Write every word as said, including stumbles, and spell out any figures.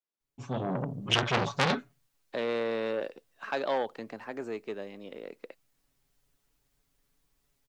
بشكل مختلف. آه حاجه اه كان كان حاجه زي كده يعني.